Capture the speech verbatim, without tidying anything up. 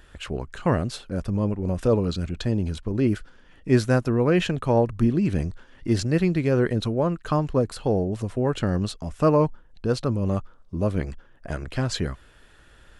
actual occurrence at the moment when Othello is entertaining his belief, is that the relation called believing is knitting together into one complex whole the four terms Othello, Desdemona, loving, and Cassio.